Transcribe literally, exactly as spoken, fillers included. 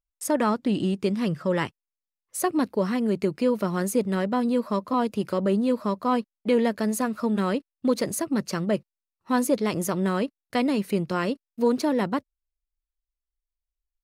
sau đó tùy ý tiến hành khâu lại. Sắc mặt của hai người Tiểu Kiêu và Hoán Diệt nói bao nhiêu khó coi thì có bấy nhiêu khó coi, đều là cắn răng không nói, một trận sắc mặt trắng bệch. Hoán Diệt lạnh giọng nói, cái này phiền toái, vốn cho là bắt